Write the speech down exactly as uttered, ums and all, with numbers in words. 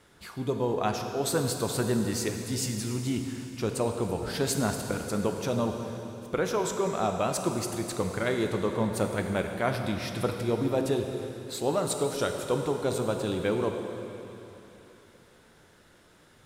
Chudobou až osemstosedemdesiat tisíc ľudí, čo je celkovo šestnásť percent občanov. V Prešovskom a Banskobystrickom kraji je to dokonca takmer každý štvrtý obyvateľ. Slovensko však v tomto ukazovateli v Európe